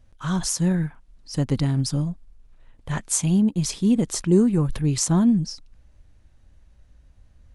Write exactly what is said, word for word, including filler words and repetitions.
"Ah, sir," said the damsel, "that same is he that slew your three sons."